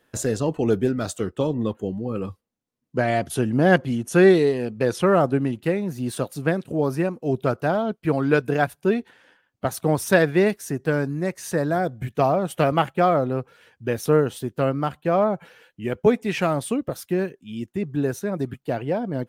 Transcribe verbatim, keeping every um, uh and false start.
saison pour le Bill Masterton, là, pour moi, là. Ben absolument. Puis, tu sais, Boeser, en deux mille quinze, il est sorti vingt-troisième au total, puis on l'a drafté parce qu'on savait que c'est un excellent buteur. C'est un marqueur, là. Boeser, c'est un marqueur. Il n'a pas été chanceux parce qu'il était blessé en début de carrière, mais